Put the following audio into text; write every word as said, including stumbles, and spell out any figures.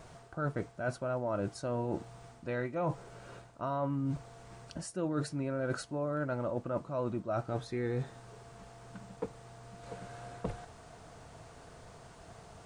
Perfect. That's what I wanted. So there you go. Um, it still works in the Internet Explorer, and I'm going to open up Call of Duty Black Ops here.